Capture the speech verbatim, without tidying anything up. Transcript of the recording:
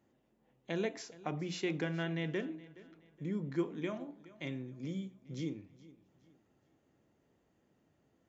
Alex Abisheganaden, Liew Geok Leong, and Lee Tjin.